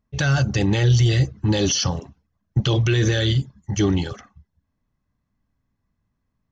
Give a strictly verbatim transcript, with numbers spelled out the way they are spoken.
Nieta de Nellie Nelson, Doubleday junior